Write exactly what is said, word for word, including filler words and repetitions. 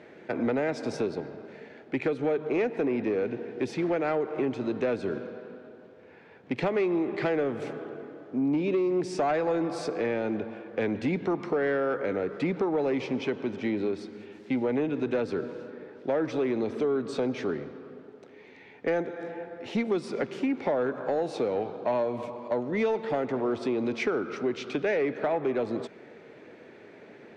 monasticism. Because what Anthony did is he went out into the desert, becoming kind of needing silence and, and deeper prayer and a deeper relationship with Jesus. He went into the desert, largely in the third century. And he was a key part also of a real controversy in the church, which today probably doesn't